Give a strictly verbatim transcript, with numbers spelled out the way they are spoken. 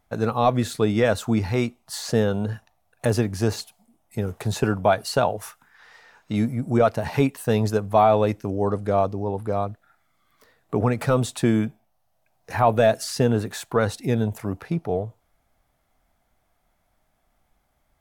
then obviously, yes, we hate sin as it exists, you know, considered by itself. You, you, we ought to hate things that violate the Word of God, the will of God. But when it comes to how that sin is expressed in and through people,